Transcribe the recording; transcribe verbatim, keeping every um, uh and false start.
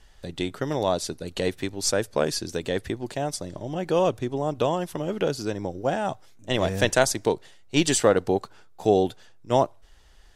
They decriminalized it. They gave people safe places. They gave people counseling. Oh, my God, people aren't dying from overdoses anymore. Wow. Anyway, yeah. Fantastic book. He just wrote a book called not